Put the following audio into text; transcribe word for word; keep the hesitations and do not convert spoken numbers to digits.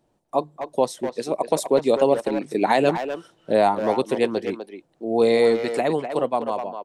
اقوى سو... اقوى سكواد يعتبر في العالم موجود في ريال مدريد، وبتلعبهم كوره بقى مع بعض.